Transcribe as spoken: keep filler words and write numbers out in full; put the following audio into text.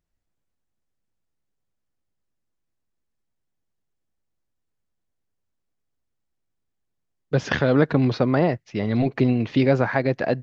بس خلي بالك المسميات، يعني ممكن في كذا حاجة